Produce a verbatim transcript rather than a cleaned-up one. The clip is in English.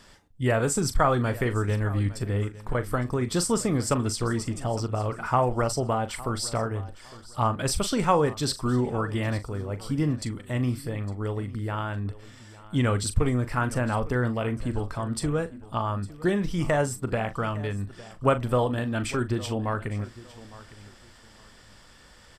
Yeah, this is probably my favorite interview to date, quite frankly. Just listening to some of the stories he tells about how WrestleBotch first started, um, especially how it just grew organically. Like, he didn't do anything really beyond, you know, just putting the content out there and letting people come to it. Um, granted, he has the background in web development and I'm sure digital marketing.